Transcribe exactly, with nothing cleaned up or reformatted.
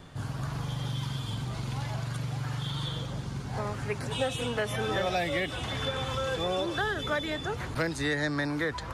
कितना सुंदर सुंदर वाला है गेट। तो सुंदर करिए तो फ्रेंड्स, ये है मेन गेट।